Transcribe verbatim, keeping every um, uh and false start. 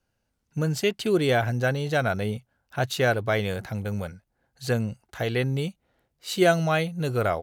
मोनसे थिउरिया हान्जानि जानानै हाथियार बायनो थांदोंमोन जों थाइलेण्डनि चियांमाइ नोगोराव